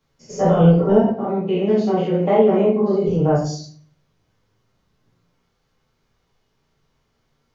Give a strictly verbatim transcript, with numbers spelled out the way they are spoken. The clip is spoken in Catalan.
Queste pel·lícules amb opinions majoritàriament positives.